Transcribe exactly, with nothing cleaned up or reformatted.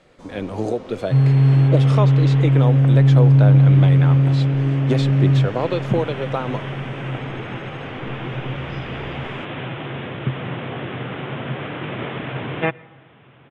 En Rob de Wijk. Onze gast is econoom Lex Hoogduin en mijn naam is Jesse Pinser. We hadden het voor de reclame.